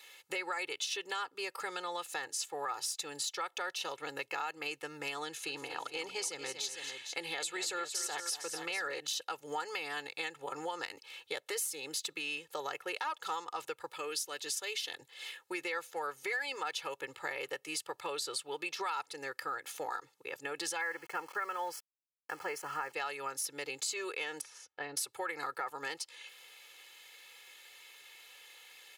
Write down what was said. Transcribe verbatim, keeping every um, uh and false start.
They write, "It should not be a criminal offense for us to instruct our children that God made them male and female in his image and has reserved sex for the marriage of one man and one woman. Yet this seems to be the likely outcome of the proposed legislation. We therefore very much hope and pray that these proposals will be dropped in their current form. We have no desire to become criminals and place a high value on submitting to and, and supporting our government."